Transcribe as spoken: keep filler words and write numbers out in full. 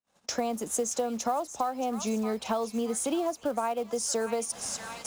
transit system. Charles Parham Junior tells me the city has provided this service